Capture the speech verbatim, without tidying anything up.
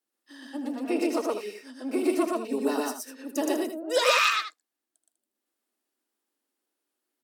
I'm going to trouble you. I'm going to trouble you. Well, we've done it.